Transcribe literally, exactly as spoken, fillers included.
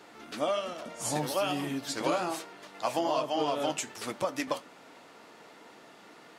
Ouais, c'est oh, vrai, c'est vrai. Avant, avant, avant, tu pouvais pas débarquer.